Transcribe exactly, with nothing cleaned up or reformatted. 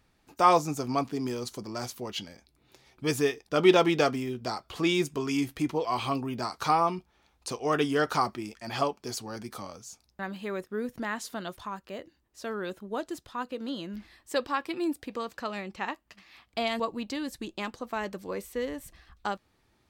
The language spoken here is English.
thousands of monthly meals for the less fortunate. Visit w w w dot please believe people are hungry dot com to order your copy and help this worthy cause. I'm here with Ruth Masfun of Pocket. So Ruth, what does Pocket mean? So Pocket means people of color in tech. And what we do is we amplify the voices of